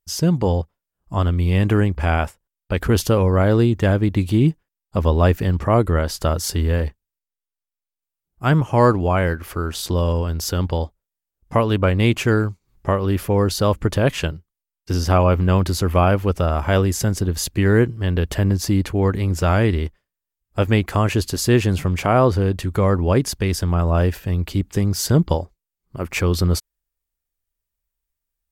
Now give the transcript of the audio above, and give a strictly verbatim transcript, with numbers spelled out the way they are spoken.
Symbol on a Meandering Path by Krista O'Reilly Davy-DeGee of a life in progress dot c a. I'm hardwired for slow and simple, partly by nature, partly for self-protection. This is how I've known to survive with a highly sensitive spirit and a tendency toward anxiety. I've made conscious decisions from childhood to guard white space in my life and keep things simple. I've chosen a